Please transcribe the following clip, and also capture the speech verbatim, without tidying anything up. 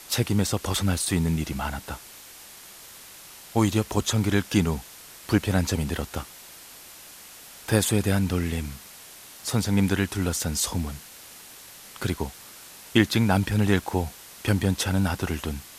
책임에서 벗어날 수 있는 일이 많았다. 오히려 보청기를 낀 후 불편한 점이 늘었다. 대수에 대한 놀림, 선생님들을 둘러싼 소문, 그리고 일찍 남편을 잃고 변변치 않은 아들을 둔